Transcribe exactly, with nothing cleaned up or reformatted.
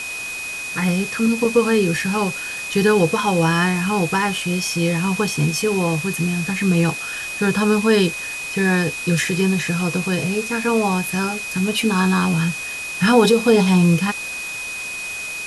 哎，他们会不会有时候觉得我不好玩，然后我不爱学习，然后会嫌弃我，会怎么样？但是没有，就是他们会，就是有时间的时候都会，哎，叫上我，走，咱们去哪哪玩，然后我就会很开。